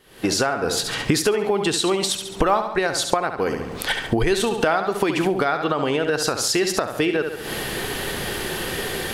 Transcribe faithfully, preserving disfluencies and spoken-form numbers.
estão em condições próprias para banho. O resultado foi divulgado na manhã desta sexta-feira,